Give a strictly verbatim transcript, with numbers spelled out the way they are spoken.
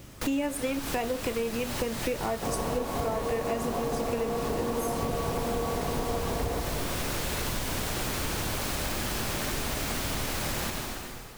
He has named fellow Canadian country artist Luke Carter as a musical influence.